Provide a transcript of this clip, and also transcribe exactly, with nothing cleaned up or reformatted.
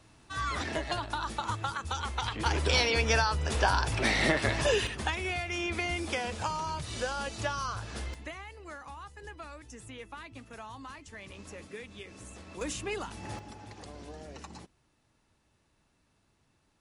I can't even get off the dock. I can't even get off the dock. Then we're off in the boat to see if I can put all my training to good use. Wish me luck.